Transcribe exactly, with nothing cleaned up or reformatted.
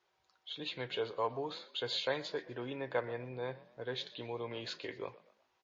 "Szliśmy przez obóz, przez szańce i ruiny kamienne, resztki muru miejskiego."